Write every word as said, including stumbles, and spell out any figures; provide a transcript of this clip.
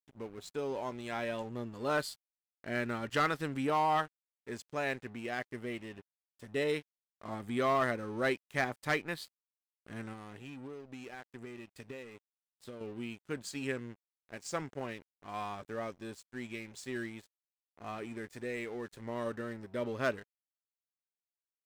but was still on the I L nonetheless. And uh, Jonathan Villar is planned to be activated today. Uh, Villar had a right calf tightness, and uh, he will be activated today. So we could see him at some point uh, throughout this three-game series, uh, either today or tomorrow during the doubleheader.